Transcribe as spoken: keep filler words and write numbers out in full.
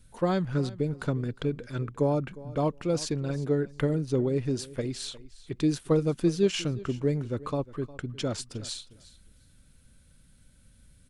Crime has been committed, and God, doubtless in anger, turns away his face. It is for the physician to bring the culprit to justice.